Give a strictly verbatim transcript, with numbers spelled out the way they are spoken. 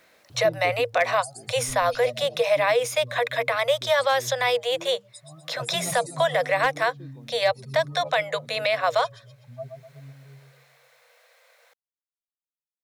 जब मैंने पढ़ा कि सागर की गहराई से खटखटाने की आवाज सुनाई दी थी, क्योंकि सबको लग रहा था कि अब तक तो पनडुब्बी में हवा